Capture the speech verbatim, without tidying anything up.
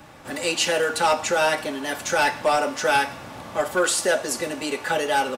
an H header top track and an F track bottom track, our first step is going to be to cut it out of the